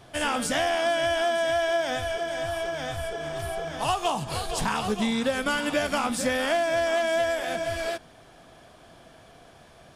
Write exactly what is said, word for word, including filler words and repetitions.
I'm saying آقا تقدیر من به غمزه